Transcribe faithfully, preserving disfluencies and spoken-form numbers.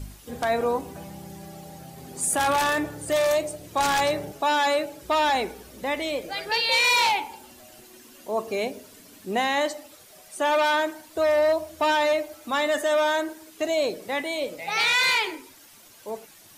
five row. seven, six, five, five, five. That is twenty-eight. Okay. Next, seven, two, five, minus seven, three. That is ten. Okay.